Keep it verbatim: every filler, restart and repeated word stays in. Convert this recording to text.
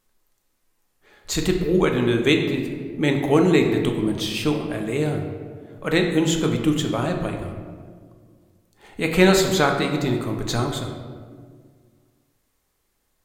Til det brug er det nødvendigt med en grundlæggende dokumentation af læren, og den ønsker vi, du tilvejebringer. Jeg kender som sagt ikke dine kompetencer.